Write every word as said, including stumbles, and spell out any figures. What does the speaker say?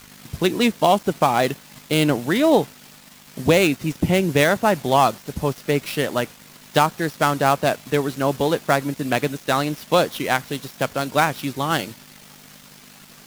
completely falsified in real ways. He's paying verified blogs to post fake shit. Like, doctors found out that there was no bullet fragments in Megan Thee Stallion's foot. She actually just stepped on glass. She's lying.